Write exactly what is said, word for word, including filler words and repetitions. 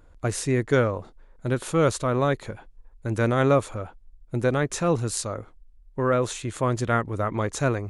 I see a girl, and at first I like her, and then I love her, and then I tell her so, or else she finds it out without my telling,